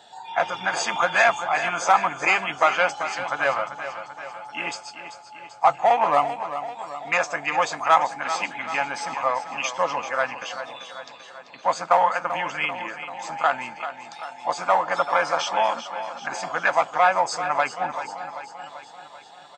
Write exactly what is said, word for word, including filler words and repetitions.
Этот Нарсимха-Дев один из самых древних божеств Нарсимха-Дева. Есть Аковалам, место, где восемь храмов Нарсимхи, где Нарсимха уничтожил Хираньякашипу. И после того, это в Южной Индии, в Центральной Индии. После того, как это произошло, Нарсимха-Дев отправился на Вайкунху.